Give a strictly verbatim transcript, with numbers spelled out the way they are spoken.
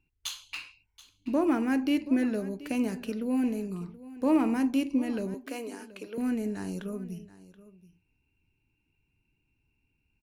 Boma madit me lobo Kenya kilwongo ni ngo? Boma madit me lobo Kenya kilwongo ni Nairobi.